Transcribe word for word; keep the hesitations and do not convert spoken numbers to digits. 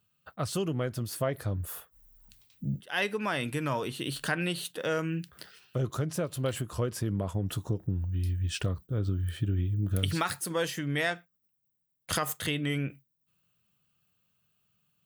Ach so, du meinst im Zweikampf. Allgemein, genau. Ich, ich kann nicht... Ähm, Weil du könntest ja zum Beispiel Kreuzheben machen, um zu gucken, wie, wie stark, also wie viel du heben kannst. Ich mache zum Beispiel mehr Krafttraining